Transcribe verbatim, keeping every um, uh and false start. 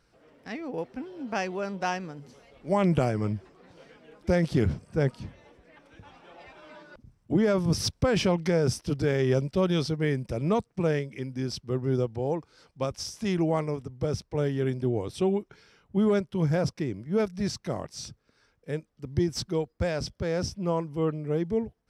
I open by one diamond. One diamond. Thank you. Thank you. We have a special guest today, Antonio Sementa, not playing in this Bermuda Bowl, but still one of the best players in the world. So we went to ask him, you have these cards, and the bids go pass, pass, non-vulnerable.